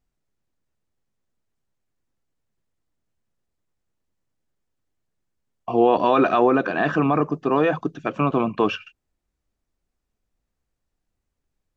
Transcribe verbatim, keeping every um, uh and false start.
هو اقول اقول لك، انا اخر مره كنت رايح كنت في ألفين وتمنتاشر.